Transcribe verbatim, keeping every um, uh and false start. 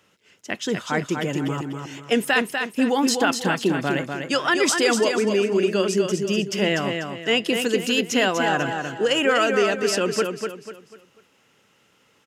It's actually, it's actually hard, hard to get, him, to get him up. up. In fact, In fact he, won't he stop, won't talking, talking about, about it. it. You'll understand, You'll understand what we mean when he goes, goes into detail. detail. Thank you Thank for the, you detail, for the detail, Adam. Adam. Later, Later on the episode. episode but, but, but, but,